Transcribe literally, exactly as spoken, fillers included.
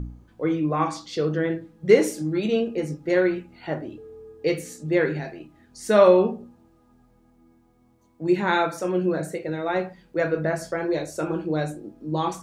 or you lost children, this reading is very heavy. It's very heavy. So we have someone who has taken their life. We have a best friend. We have someone who has lost